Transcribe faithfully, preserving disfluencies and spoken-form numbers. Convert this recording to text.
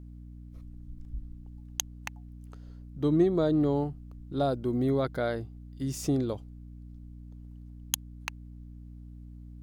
Domi ma nyo la domi wakai isin lo.